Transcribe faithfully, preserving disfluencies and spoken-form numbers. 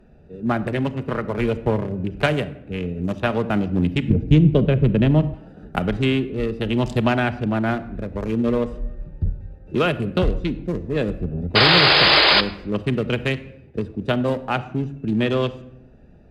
Eh, mantenemos nuestros recorridos por Vizcaya, que no se agotan los municipios. ciento trece tenemos, a ver si eh, seguimos semana a semana recorriéndolos. Iba a decir todos, sí, todos, voy a decirlo. Recorriéndolos todos, los, los ciento trece, escuchando a sus primeros